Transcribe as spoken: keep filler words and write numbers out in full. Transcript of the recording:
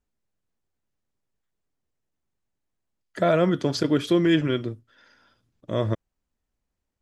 Caramba, então você gostou mesmo, né? do- Aham.